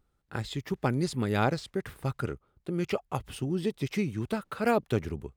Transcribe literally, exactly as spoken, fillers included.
اسہ چھ پننس معیارس پیٹھ فخر تہٕ مےٚ چھ افسوس ز ژےٚ چھُے یوتاہ خراب تجربہٕ۔